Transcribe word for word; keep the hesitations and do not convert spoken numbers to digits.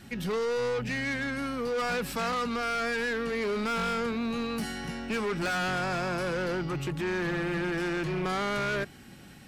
I told you I found my real man. You would lie, but you didn't mind.